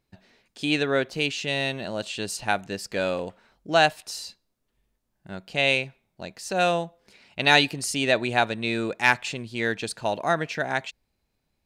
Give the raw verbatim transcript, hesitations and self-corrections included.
key the rotation, and let's just have this go left. Okay, like so. And now you can see that we have a new action here just called armature action.